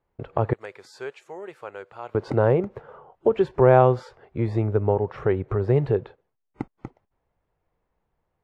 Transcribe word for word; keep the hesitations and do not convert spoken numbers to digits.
I could make a search for it if I know part of its name, or just browse using the model tree presented.